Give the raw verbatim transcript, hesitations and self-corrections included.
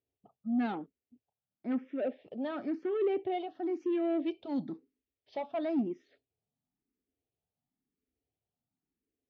Não, eu, f- eu f- não, eu só olhei para ele e falei assim, eu ouvi tudo. Só falei isso.